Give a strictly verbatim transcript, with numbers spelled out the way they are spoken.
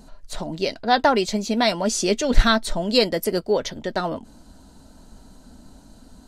重验。那到底陈其迈有没有协助他重验的这个过程，就当我们